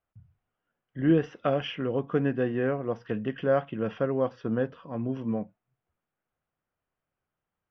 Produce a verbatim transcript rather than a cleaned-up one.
L'U S H le reconnaît d'ailleurs lorsqu'elle déclare qu'il va falloir se mettre en mouvement.